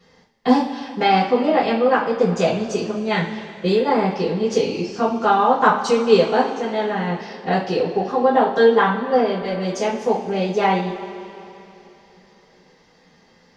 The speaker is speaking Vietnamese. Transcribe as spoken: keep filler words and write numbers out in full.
Ê, mà không biết là em có gặp cái tình trạng như chị không nha? Ý là, kiểu như, chị không có tập chuyên nghiệp á, cho nên là, ờ, kiểu, cũng không có đầu tư lắm về về về trang phục, về giày.